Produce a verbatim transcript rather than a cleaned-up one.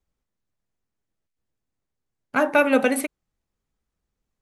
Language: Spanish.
Ay, Pablo, parece